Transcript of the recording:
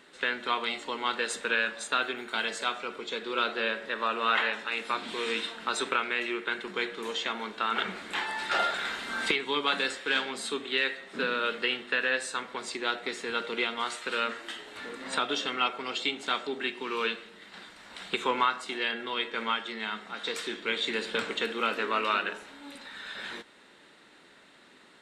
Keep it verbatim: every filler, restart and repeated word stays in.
Pentru a vă informa despre stadiul în care se află procedura de evaluare a impactului asupra mediului pentru proiectul Roșia Montană. Fiind vorba despre un subiect de interes, am considerat că este datoria noastră să aducem la cunoștința publicului informațiile noi pe marginea acestui proiect și despre procedura de evaluare.